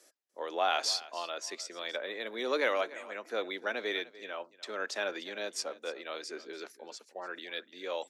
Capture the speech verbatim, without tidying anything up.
or less on a sixty million dollars. And we look at it, we're like, man, we don't feel like we renovated, you know, two hundred ten of the units of the, you know, it was, a, it was a, almost a four hundred unit deal.